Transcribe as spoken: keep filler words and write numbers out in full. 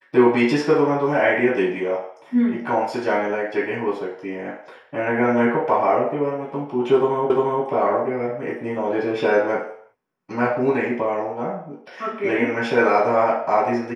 देखो बीचेस का तो मैं तुम्हें आइडिया दे दिया कि हम्म। कौन से जाने लायक जगह हो सकती है। एंड अगर मेरे को पहाड़ों के बारे में तुम पूछो तो मैं तो मैं वो पहाड़ों के बारे में इतनी नॉलेज है शायद मैं मैं हूँ नहीं पहाड़ों का। ओके। लेकिन मैं शायद आधा आधी जिंदगी